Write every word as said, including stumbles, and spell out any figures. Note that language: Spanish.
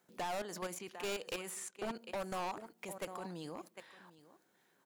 Les voy a decir que es un honor que esté conmigo.